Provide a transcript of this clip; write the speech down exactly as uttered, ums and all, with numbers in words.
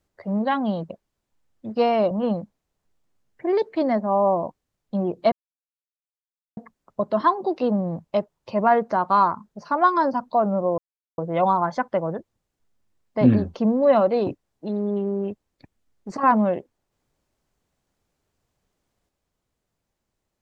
굉장히 이게, 이게 이 필리핀에서 이 앱, 어떤 한국인 앱 개발자가 사망한 사건으로 이제 영화가 시작되거든? 근데 이 음, 김무열이 이, 이 사람을